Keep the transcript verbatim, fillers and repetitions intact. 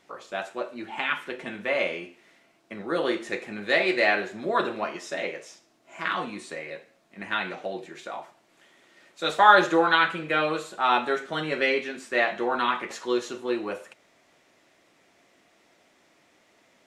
first. That's what you have to convey. And really, to convey that is more than what you say. It's how you say it and how you hold yourself. So as far as door knocking goes, uh, there's plenty of agents that door knock exclusively with